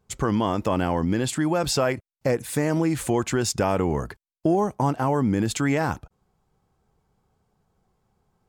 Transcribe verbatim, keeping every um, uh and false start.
per month on our ministry website at family fortress dot org or on our ministry app.